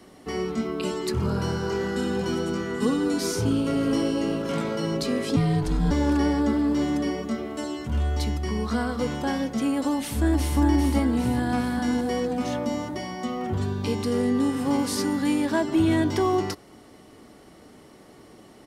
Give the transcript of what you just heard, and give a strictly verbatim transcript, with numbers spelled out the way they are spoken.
Et toi aussi, tu viendras, tu pourras repartir au fin fond des nuages et de nouveau sourire à bien d'autres.